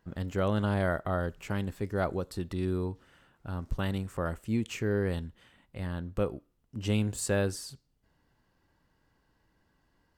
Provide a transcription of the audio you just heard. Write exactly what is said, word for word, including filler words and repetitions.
And Jarell and I are, are trying to figure out what to do, um, planning for our future. And, and, but James says,